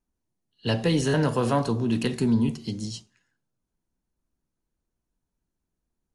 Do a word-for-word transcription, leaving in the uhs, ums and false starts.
La paysanne revint au bout de quelques minutes et dit.